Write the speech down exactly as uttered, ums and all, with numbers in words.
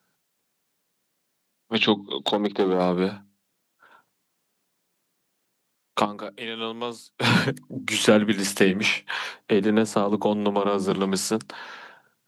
Ve çok komik de bir abi. Kanka inanılmaz güzel bir listeymiş. Eline sağlık, on numara hazırlamışsın.